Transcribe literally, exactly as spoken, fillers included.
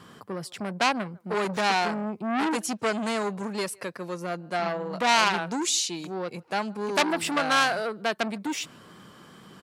было с чемоданом. Ой, да. Это типа нео-бурлеск, как его задал да. ведущий. Вот. И там был... И там, в общем, да. она... Да, там ведущий...